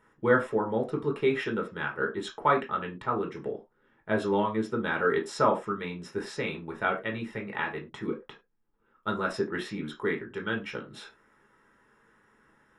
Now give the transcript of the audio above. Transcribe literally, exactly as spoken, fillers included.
Wherefore multiplication of matter is quite unintelligible, as long as the matter itself remains the same without anything added to it, unless it receives greater dimensions.